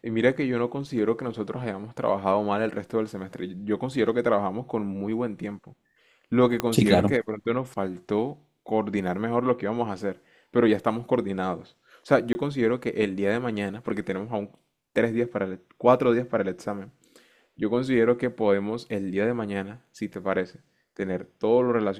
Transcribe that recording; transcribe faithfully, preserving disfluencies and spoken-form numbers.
Y mira que yo no considero que nosotros hayamos trabajado mal el resto del semestre. Yo considero que trabajamos con muy buen tiempo. Lo que Sí, considero es que claro. de pronto nos faltó coordinar mejor lo que íbamos a hacer, pero ya estamos coordinados. O sea, yo considero que el día de mañana, porque tenemos aún tres días para el, cuatro días para el examen, yo considero que podemos el día de mañana, si te parece, tener todo lo relacionado